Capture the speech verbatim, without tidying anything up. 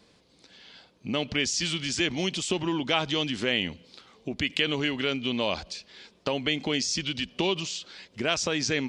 Não preciso dizer muito sobre o lugar de onde venho, o pequeno Rio Grande do Norte, tão bem conhecido de todos, graças à